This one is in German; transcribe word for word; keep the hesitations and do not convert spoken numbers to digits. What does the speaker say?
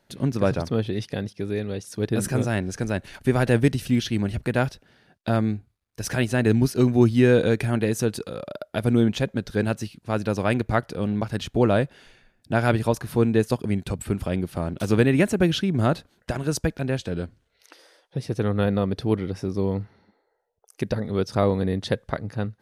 und so weiter. Das habe zum Beispiel ich gar nicht gesehen, weil ich zu weit hinten. Das kann sein, das kann sein. Auf jeden Fall hat er wirklich viel geschrieben und ich habe gedacht, ähm, das kann nicht sein, der muss irgendwo hier, äh, der ist halt äh, einfach nur im Chat mit drin, hat sich quasi da so reingepackt und macht halt Spurlei. Nachher habe ich rausgefunden, der ist doch irgendwie in die Top fünf reingefahren. Also wenn er die ganze Zeit bei geschrieben hat, dann Respekt an der Stelle. Vielleicht hat er noch eine andere Methode, dass er so Gedankenübertragung in den Chat packen kann.